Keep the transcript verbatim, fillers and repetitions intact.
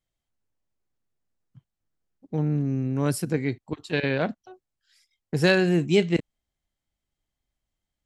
Un U S B que escuche harto. Que sea de diez de